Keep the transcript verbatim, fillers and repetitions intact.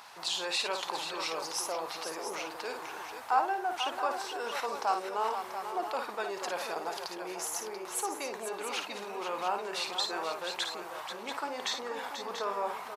że środków dużo zostało tutaj użytych, ale na przykład fontanna, no to chyba nie trafiona w tym miejscu. Są piękne dróżki wymurowane, śliczne ławeczki, niekoniecznie budowa